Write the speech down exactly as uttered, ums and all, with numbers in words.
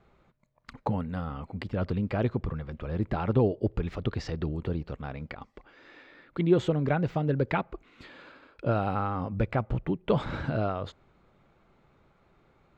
con, uh, con chi ti ha dato l'incarico per un eventuale ritardo o, o per il fatto che sei dovuto ritornare in campo. Quindi io sono un grande fan del backup, uh, backup tutto, uh,